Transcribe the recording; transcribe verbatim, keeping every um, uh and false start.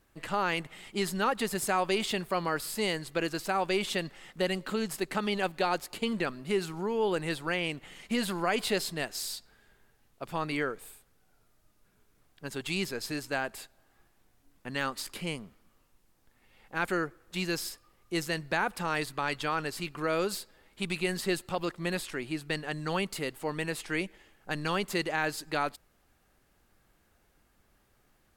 Kind is not just a salvation from our sins, but is a salvation that includes the coming of God's kingdom, his rule and his reign, his righteousness upon the earth. And so Jesus is that announced king. After Jesus is then baptized by John, as he grows, he begins his public ministry. He's been anointed for ministry, anointed as God's